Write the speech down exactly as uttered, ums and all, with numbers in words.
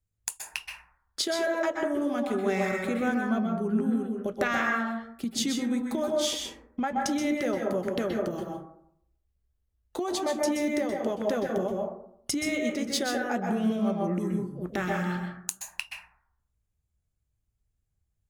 Cal adungu ma kiwero ki rangi ma bulu otar kicibo wi koc ma tye te opok te opok. Koc ma tye te opok te opok tye ite cal adungu ma bulu otar.